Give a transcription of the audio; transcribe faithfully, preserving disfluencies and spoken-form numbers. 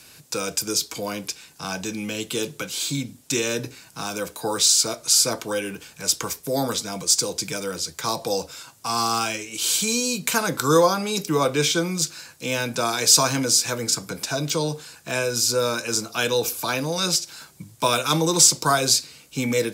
uh, to this point, uh, didn't make it, but he did. Uh, they're, of course, se separated as performers now, but still together as a couple. Uh, he kind of grew on me through auditions, and uh, I saw him as having some potential as, uh, as an Idol finalist, but I'm a little surprised he made it